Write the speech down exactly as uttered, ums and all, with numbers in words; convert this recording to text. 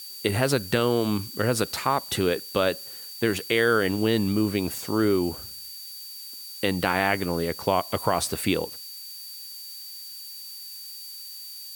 it has a dome, or it has a top to it, but there's air and wind moving through and diagonally across the field.